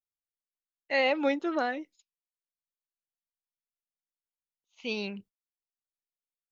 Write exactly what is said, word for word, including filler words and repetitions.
É, muito mais. Sim.